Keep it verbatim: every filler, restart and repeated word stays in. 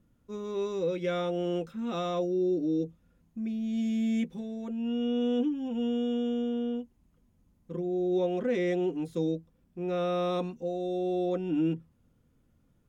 เออยังเขามีผลรวงเร่งสุขงามโอน